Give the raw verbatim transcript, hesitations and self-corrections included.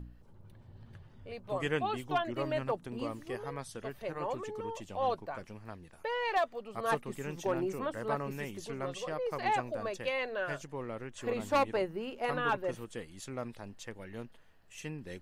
독일은 미국, 유럽연합 등과 함께 하마스를 테러 조직으로 지정한 국가 중 하나입니다. 앞서 독일은 지난주 레바논 내 이슬람 시아파 무장단체 헤즈볼라를 지원한 혐의로 함부르크 소재 이슬람 단체 관련 오십사